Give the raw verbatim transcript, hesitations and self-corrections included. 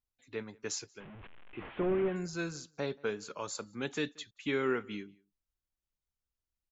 academic discipline, tutorians' papers are submitted to peer review.